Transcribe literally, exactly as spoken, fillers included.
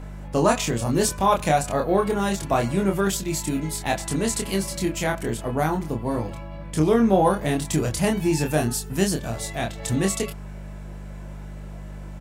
The lectures on this podcast are organized by university students at Thomistic Institute chapters around the world. To learn more and to attend these events, visit us at Thomistic